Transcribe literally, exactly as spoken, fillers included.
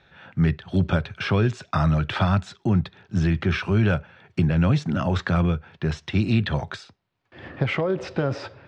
Mit Rupert Scholz, Arnold Vahz und Silke Schröder in der neuesten Ausgabe des T E-Talks. Herr Scholz, das